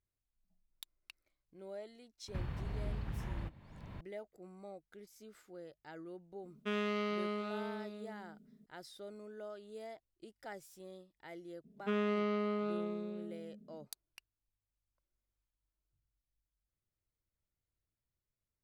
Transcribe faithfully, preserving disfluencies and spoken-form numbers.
Noeli Tchengilenti blekumon krisifue alobom bemua ya asonulo ye ikasien aliekpamu dounleo.